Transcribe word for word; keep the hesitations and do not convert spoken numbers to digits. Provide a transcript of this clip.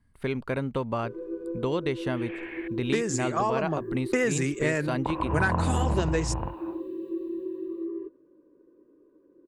Film ਕਰਨ ਤੋਂ ਬਾਅਦ ਦੋ ਦੇਸ਼ਾਂ ਵਿੱਚ ਦਿਲੀਪ ਨਾਲ ਦੁਬਾਰਾ ਆਪਣੀ ਸਕਰੀਨ ਸਪੇਸ ਸਾਂਝੀ ਕੀਤੀ।